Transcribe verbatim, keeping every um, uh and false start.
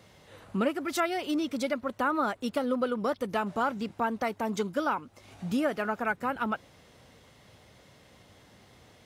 Mereka percaya ini kejadian pertama ikan lumba-lumba terdampar di pantai Tanjung Gelam. Dia dan rakan-rakan amat